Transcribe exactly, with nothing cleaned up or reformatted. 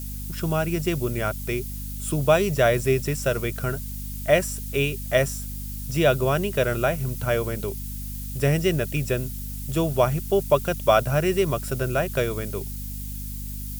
शुमारीअ जे बुनियाद ते सूबाई जाइज़े जे सर्वेखण एस ए एस जी अॻवानी करण लाइ हिमथायो वेंदो, जंहिं जे नतीजनि जो वाहिपो फ़क़ति वाधारे जे मक़सदनि लाइ कयो वेंदो।